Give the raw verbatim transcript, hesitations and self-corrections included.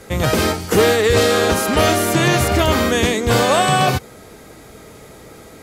Christmas is coming.